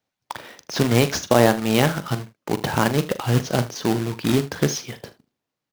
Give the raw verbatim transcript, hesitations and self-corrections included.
Zunächst war er mehr an Botanik als an Zoologie interessiert.